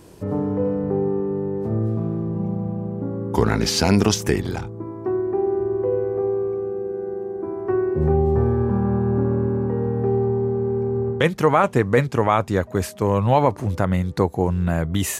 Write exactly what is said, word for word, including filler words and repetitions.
Con Alessandro Stella. Bentrovate e bentrovati a questo nuovo appuntamento con Bis